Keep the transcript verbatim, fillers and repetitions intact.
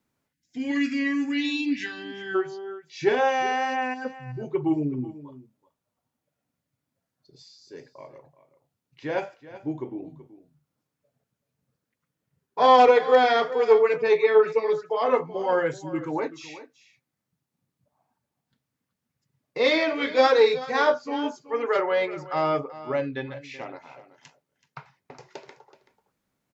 For the Rangers, Jeff Beukeboom. It's a sick auto. Jeff Beukeboom. Autograph for the Winnipeg, Arizona spot of Morris Lukowich. And we've got a capsules for the Red Wings of Brendan Shanahan.